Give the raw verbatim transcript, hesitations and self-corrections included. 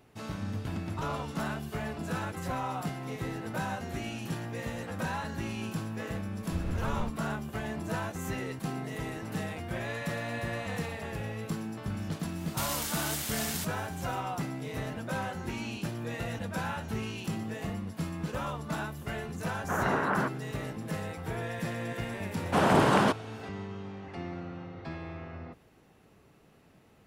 All my friends are talking about leaving, about leaving, but all my friends are sitting in their graves. All my friends are talking about leaving, about leaving, but all my friends are sitting in their graves.